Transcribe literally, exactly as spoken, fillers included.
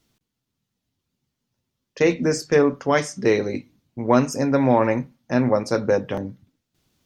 Take this pill twice daily, once in the morning and once at bedtime.